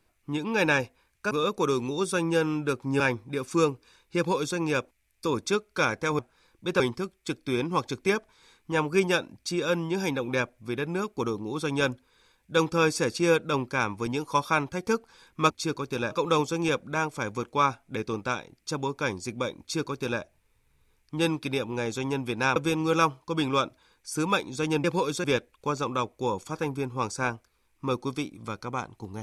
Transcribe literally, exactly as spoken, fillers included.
Những ngày này, các gỡ của đội ngũ doanh nhân được nhiều ngành, địa phương, hiệp hội doanh nghiệp tổ chức cả theo hình thức trực tuyến hoặc trực tiếp nhằm ghi nhận, tri ân những hành động đẹp về đất nước của đội ngũ doanh nhân, đồng thời sẻ chia đồng cảm với những khó khăn, thách thức mà chưa có tiền lệ cộng đồng doanh nghiệp đang phải vượt qua để tồn tại trong bối cảnh dịch bệnh chưa có tiền lệ. Nhân kỷ niệm Ngày Doanh nhân Việt Nam, biên tập viên Nguyên Long có bình luận sứ mệnh doanh nhân Hiệp hội Doanh Việt qua giọng đọc của phát thanh viên Hoàng Sang. Mời quý vị và các bạn cùng nghe.